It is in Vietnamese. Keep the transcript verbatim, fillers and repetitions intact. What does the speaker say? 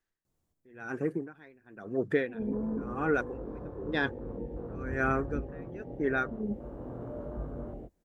Thì là anh thấy phim đó hay, hành động ok nè, đó là cũng cũng nha. Rồi uh, gần đây nhất thì là